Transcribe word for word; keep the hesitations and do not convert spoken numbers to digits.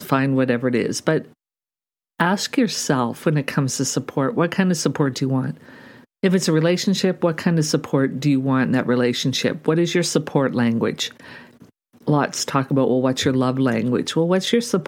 fine, whatever it is. But ask yourself when it comes to support, what kind of support do you want? If it's a relationship, what kind of support do you want in that relationship? What is your support language? Lots talk about, well, what's your love language? Well, what's your support